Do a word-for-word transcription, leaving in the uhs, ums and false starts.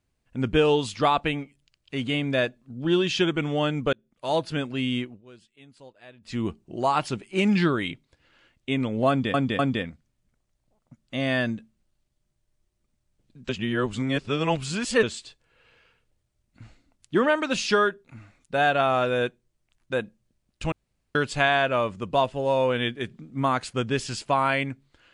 And the Bills dropping a game that really should have been won, but ultimately was insult added to lots of injury in London. London. London. And you remember the shirt that uh, that that twenty shirts had of the Buffalo, and it, it mocks the "This is fine."